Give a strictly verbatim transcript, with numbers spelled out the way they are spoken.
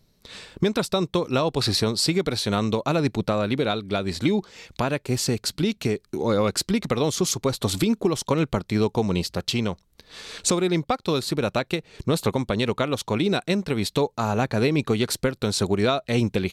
Mientras tanto, la oposición sigue presionando a la diputada liberal Gladys Liu para que se explique, o explique, perdón, sus supuestos vínculos con el Partido Comunista Chino. Sobre el impacto del ciberataque, nuestro compañero Carlos Colina entrevistó al académico y experto en seguridad e inteligencia